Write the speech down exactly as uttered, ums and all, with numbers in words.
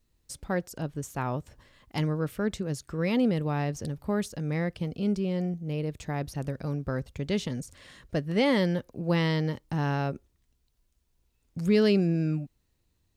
parts of the South and were referred to as granny midwives. And of course, American Indian Native tribes had their own birth traditions. But then when uh, really m-